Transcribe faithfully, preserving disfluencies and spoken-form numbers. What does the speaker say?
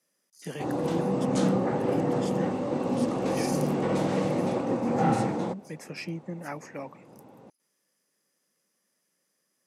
Die Regulierungsbehörde des Versorgung mit verschiedenen Auflagen.